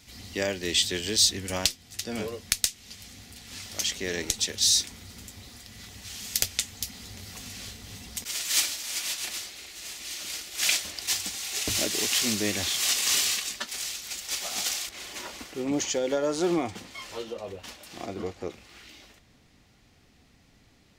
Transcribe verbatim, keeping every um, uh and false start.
yer değiştiririz İbrahim. Değil mi? Doğru. Başka yere geçeriz. Hadi oturun beyler. Durmuş, çaylar hazır mı? Hazır abi. Hadi bakalım.